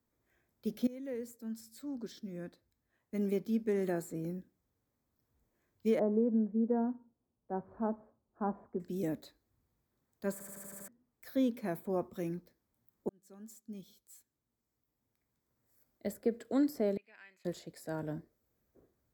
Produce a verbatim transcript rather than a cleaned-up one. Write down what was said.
Die Kehle ist uns zugeschnürt, wenn wir die Bilder sehen. Wir erleben wieder, dass Hass Hass gebiert, dass Krieg hervorbringt und sonst nichts. Es gibt unzählige Einzelschicksale.